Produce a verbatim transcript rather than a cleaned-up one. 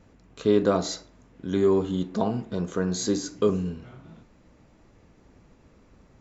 Kay Das Leo Hee Tong and Francis Ng